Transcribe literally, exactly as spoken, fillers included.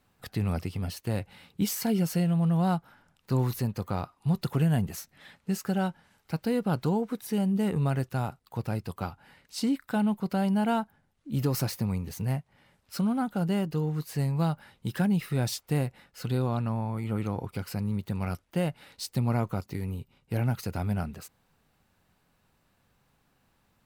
っていうのができまして、一切野生のものは動物園とか持ってこれないんです。ですから例えば動物園で生まれた個体とか飼育下の個体なら移動させてもいいんですね。その中で動物園はいかに増やしてそれをあのいろいろお客さんに見てもらって知ってもらうかというふうにやらなくちゃダメなんです。